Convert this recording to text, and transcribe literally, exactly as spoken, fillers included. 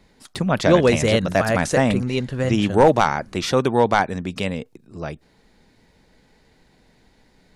too much out of tangent, but that's my thing. The, the robot, they showed the robot in the beginning, like,